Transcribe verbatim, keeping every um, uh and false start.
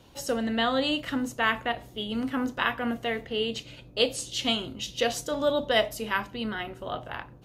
So when the melody comes back, that theme comes back on the third page, it's changed just a little bit, so you have to be mindful of that.